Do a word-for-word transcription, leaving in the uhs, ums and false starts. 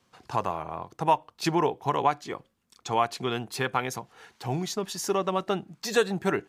터벅터벅 집으로 걸어왔지요. 저와 친구는 제 방에서 정신없이 쓸어담았던 찢어진 표를